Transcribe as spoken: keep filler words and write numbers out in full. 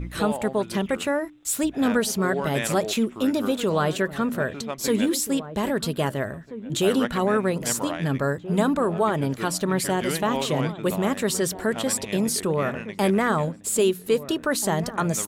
Comfortable temperature? Sleep Number smart beds let you individualize your comfort, so you sleep better together. J D Power ranks Sleep Number number one in customer satisfaction with mattresses purchased in-store. And now, save fifty percent on the